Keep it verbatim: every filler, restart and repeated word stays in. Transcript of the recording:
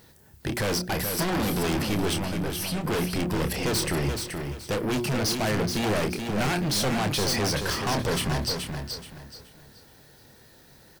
because I firmly believe he was one of the few great people of history that we can aspire to be like, not so much as his accomplishments,